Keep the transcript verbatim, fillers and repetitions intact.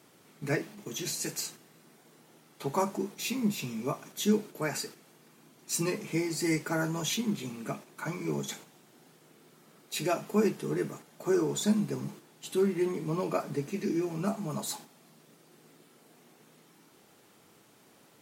だいごじゅっ節、とかく信心は地を肥やせ、常平勢からの信心が寛容じゃ。地が肥えておれば声をせんでも一人でにものができるようなものさ。